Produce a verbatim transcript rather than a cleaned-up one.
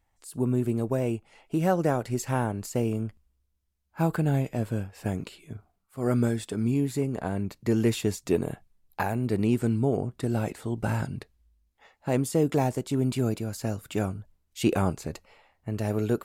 were moving away, he held out his hand, saying, "How can I ever thank you for a most amusing and delicious dinner, and an even more delightful band?" "I am so glad that you enjoyed yourself, John," she answered, "and I will look